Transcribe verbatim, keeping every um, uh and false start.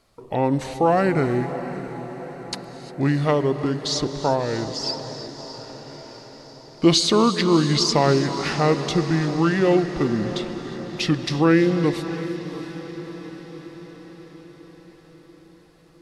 On Friday, we had a big surprise. The surgery site had to be reopened to drain the